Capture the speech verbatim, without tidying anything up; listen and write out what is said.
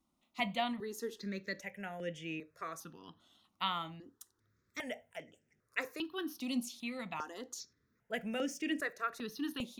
had done research to make the technology possible. Um, and I think when students hear about it, like most students I've talked to, as soon as they